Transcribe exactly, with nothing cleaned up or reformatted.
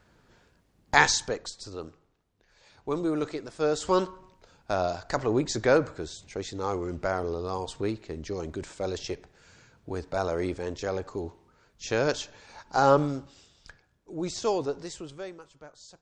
aspects to them. When we were looking at the first one uh, a couple of weeks ago, because Tracy and I were in Barrow last week enjoying good fellowship with Ballard Evangelical Church, um, we saw that this was very much about separation.